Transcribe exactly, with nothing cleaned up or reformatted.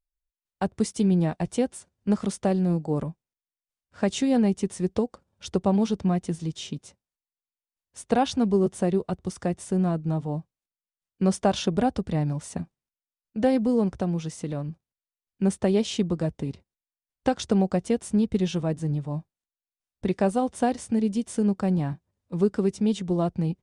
Отпусти меня, Отец, на Хрустальную гору. Хочу я найти цветок, что поможет мать излечить. Страшно было царю отпускать сына одного. Но старший брат упрямился. Да и был он к тому же силен. Настоящий богатырь. Так что мог отец не переживать за него. Приказал царь снарядить сыну коня, выковать меч булатный,